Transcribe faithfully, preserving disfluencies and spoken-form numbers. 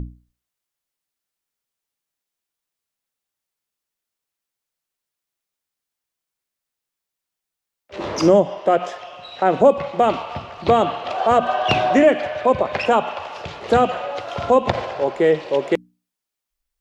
No, touch. And hop, bump, bump, up, direct, hoppa, tap, tap, hop. Okay, okay.